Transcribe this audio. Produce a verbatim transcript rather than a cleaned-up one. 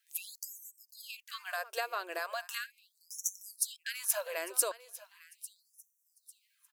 पंगडांतल्या वांगड्यां मदल्या आनी झगड्यांचो